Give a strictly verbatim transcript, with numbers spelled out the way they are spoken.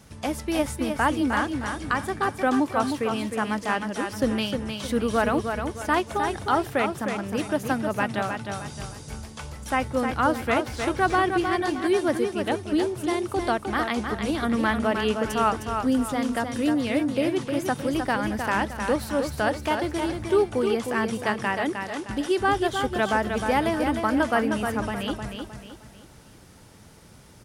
SBS नेपालीमा आजका प्रमुख अस्ट्रेलियन समाचारहरू सुन्ने सुरु गरौं। साइक्लोन अल्फ्रेड सम्बन्धी प्रसङ्गबाट। साइक्लोन अल्फ्रेड शुक्रबार बिहान दुई बजेतिर क्वीन्सल्यान्डको तटमा आइपुग्ने अनुमान गरिएको छ। क्वीन्सल्यान्डका प्रिमियर डेभिड क्रिसाफुलीका अनुसार दोस्रो स्तर क्याटेगोरी टू को यस आँधीका कारण बिहिबार र शुक्रबार विद्यालयहरू बन्द गरिनेछ भने